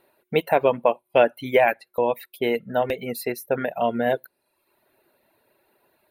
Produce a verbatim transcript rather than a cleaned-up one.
میتوان با قاطعیت گفت که نام این سیستم عمیق